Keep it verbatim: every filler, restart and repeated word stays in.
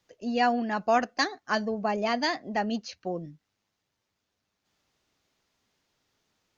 hi ha una porta adovellada de mig punt.